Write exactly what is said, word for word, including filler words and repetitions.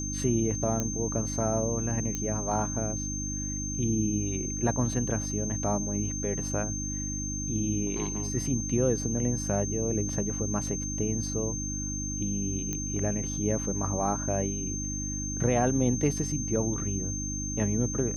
Sí, estaban un poco cansados, las energías bajas y la concentración estaba muy dispersa y Ujú. se sintió eso en el ensayo. El ensayo fue más extenso y, y la energía fue más baja y realmente se sintió aburrido. Y a mí me, pre-